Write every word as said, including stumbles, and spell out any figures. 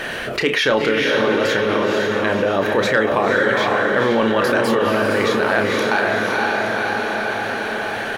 Take Shelter, lesser known, and uh, of course Harry Potter, which everyone wants that sort of nomination. I, I,